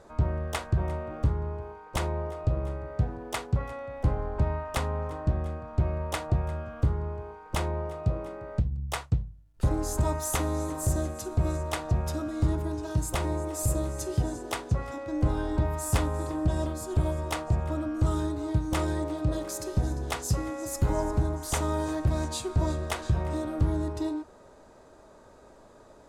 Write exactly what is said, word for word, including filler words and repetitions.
Please stop saying it's said to me. Tell me every last thing is said to you. I've been lying if I said that it matters at all. When I'm lying here, lying here next to you. See, it was cold and I'm sorry I got you up. And I really didn't.